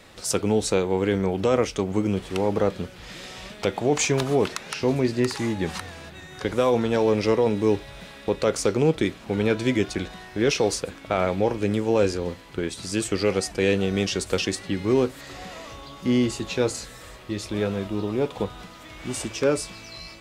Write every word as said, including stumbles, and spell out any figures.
согнулся во время удара, чтобы выгнуть его обратно. Так, в общем, вот, что мы здесь видим. Когда у меня лонжерон был вот так согнутый, у меня двигатель вешался, а морда не влазила. То есть здесь уже расстояние меньше ста шести было. И сейчас, если я найду рулетку, и сейчас